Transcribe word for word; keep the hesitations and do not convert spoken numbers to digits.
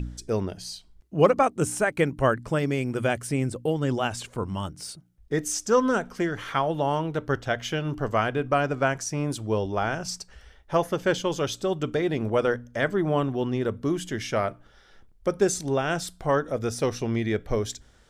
illness. What about the second part, claiming the vaccines only last for months? It's still not clear how long the protection provided by the vaccines will last. Health officials are still debating whether everyone will need a booster shot. But this last part of the social media post